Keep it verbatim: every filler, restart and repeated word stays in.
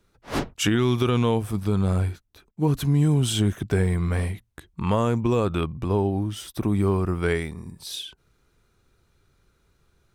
Children of the night, what music they make. My blood blows through your veins.